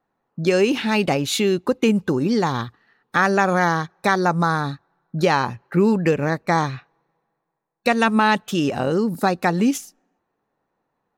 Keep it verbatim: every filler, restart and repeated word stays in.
với hai đại sư có tên tuổi là Alara Kalama và Rudraka. Kalama thì ở Vaikalis.